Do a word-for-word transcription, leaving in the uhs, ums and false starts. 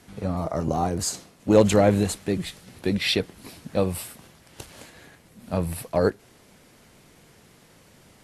you know, our lives. We'll drive this big, big ship of of art.